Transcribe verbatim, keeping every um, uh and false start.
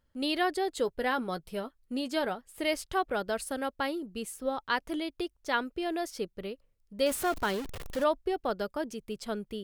ନୀରଜ ଚୋପ୍ରା ମଧ୍ୟ ନିଜର ଶ୍ରେଷ୍ଠ ପ୍ରଦର୍ଶନ ପାଇଁ ବିଶ୍ୱ ଆଥଲେଟିକ୍ ଚାମ୍ପିଅନଶିପ୍‌ରେ ଦେଶ ପାଇଁ ରୌପ୍ୟ ପଦକ ଜିତିଛନ୍ତି ।